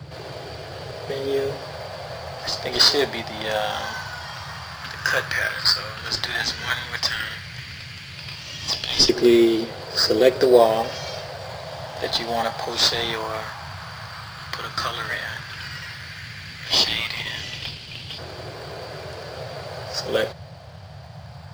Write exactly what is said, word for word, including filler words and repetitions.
menu. I think it should be the, uh, the cut pattern, so let's do this one more time. Basically, select the wall that you want to poche or put a color in, shade in. Select